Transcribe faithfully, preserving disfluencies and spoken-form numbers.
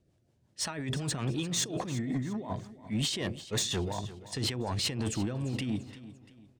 鲨鱼通常因受困于渔网、鱼线而死亡。这些网线的主要目的